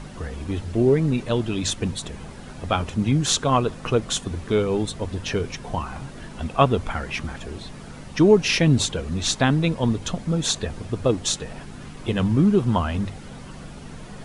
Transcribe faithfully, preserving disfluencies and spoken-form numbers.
Grave is boring the elderly spinster about new scarlet cloaks for the girls of the church choir and other parish matters, George Shenstone is standing on the topmost step of the boat stair, in a mood of mind